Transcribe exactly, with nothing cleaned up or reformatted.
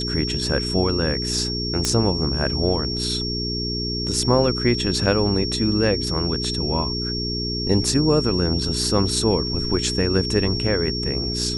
creatures had four legs, and some of them had horns. The smaller creatures had only two legs on which to walk, and two other limbs of some sort with which they lifted and carried things.